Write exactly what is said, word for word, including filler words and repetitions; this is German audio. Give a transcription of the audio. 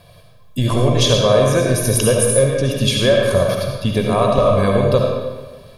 Ironischerweise ist es letztendlich die Schwerkraft, die den Adler am Herunter